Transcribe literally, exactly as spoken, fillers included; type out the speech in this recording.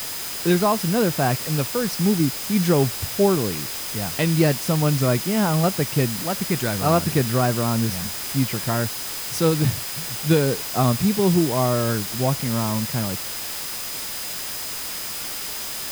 But there's also another fact. In the first movie, he drove poorly. Yeah. And yet someone's like, yeah, I'll let the kid let the kid drive. I'll let the kid drive around this yeah. future car. So the the um, people who are walking around kind of like